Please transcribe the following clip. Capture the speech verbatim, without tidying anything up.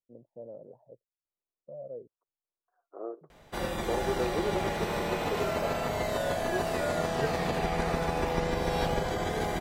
من سنة ولا حاجة. اه قريب. اه ما هو بينزلوا بقى